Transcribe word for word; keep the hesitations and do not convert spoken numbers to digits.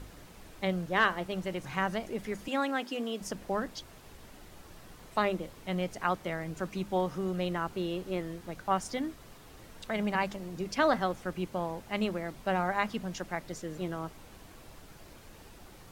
And yeah, I think that if having, if you're feeling like you need support, find it, and it's out there. And for people who may not be in like Austin, right? I mean, I can do telehealth for people anywhere, but our acupuncture practices, you know,